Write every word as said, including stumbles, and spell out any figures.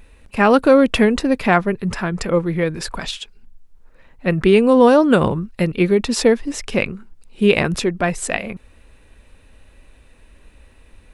Calico returned to the cavern in time to overhear this question. And being a loyal gnome and eager to serve his king, he answered by saying,